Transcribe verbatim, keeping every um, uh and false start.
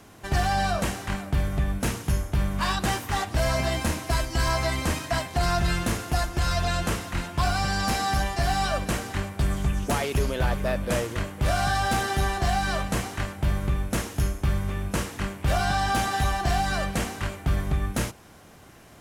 Why you do me like that, baby?